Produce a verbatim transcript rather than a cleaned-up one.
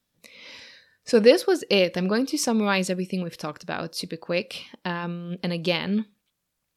So this was it. I'm going to summarize everything we've talked about super quick. Um, and again,